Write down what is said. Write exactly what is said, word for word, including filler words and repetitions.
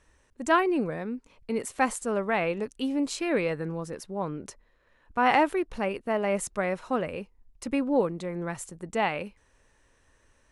The dining room, in its festal array, looked even cheerier than was its wont. By every plate there lay a spray of holly, to be worn during the rest of the day.